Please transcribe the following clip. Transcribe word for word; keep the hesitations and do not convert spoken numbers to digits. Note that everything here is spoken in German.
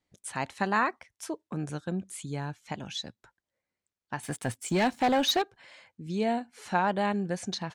Zeitverlag zu unserem Z I A Fellowship. Was ist das Z I A Fellowship? Wir fördern Wissenschaft